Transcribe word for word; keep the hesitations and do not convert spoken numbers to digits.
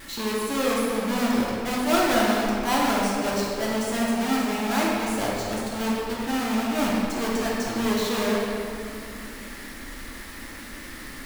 She is seriously wounded, and for a moment almost wished that her sense of injury might be such as to make it becoming him to attempt to reassure her.